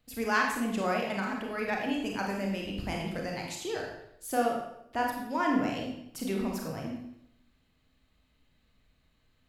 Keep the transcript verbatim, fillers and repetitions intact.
Just relax and enjoy and not have to worry about anything other than maybe planning for the next year. So that's one way to do homeschooling.